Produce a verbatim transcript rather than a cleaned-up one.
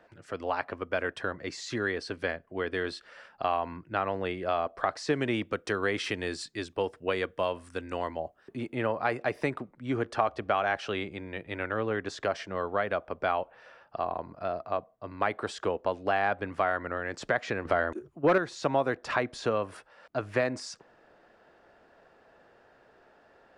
for the lack of a better term, a serious event where there's um, not only uh, proximity, but duration is is both way above the normal. You, you know, I, I think you had talked about actually in in an earlier discussion or a write-up about um, a, a, a microscope, a lab environment, or an inspection environment. What are some other types of events